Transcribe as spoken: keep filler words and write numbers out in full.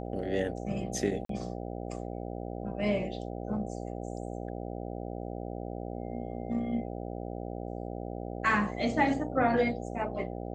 Muy bien, sí. A ver, entonces. Ah, esa, esa probablemente sea buena.